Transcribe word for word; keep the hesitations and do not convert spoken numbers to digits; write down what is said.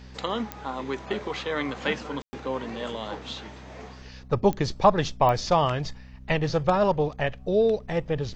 Time uh, with people sharing the faithfulness of God in their lives. The book is published by Signs and is available at all Adventist